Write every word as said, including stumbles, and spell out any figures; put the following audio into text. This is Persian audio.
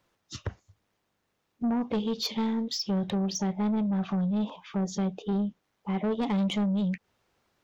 ما به هیچ رمز یا دور زدن موانع حفاظتی برای انجام این